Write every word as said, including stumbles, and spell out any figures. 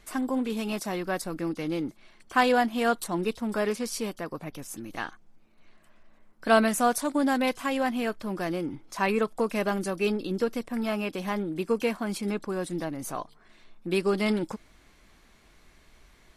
상공비행의 자유가 적용되는 타이완 해협 정기 통과를 실시했다고 밝혔습니다. 그러면서 처구남의 타이완 해협 통과는 자유롭고 개방적인 인도태평양에 대한 미국의 헌신을 보여준다면서 미군은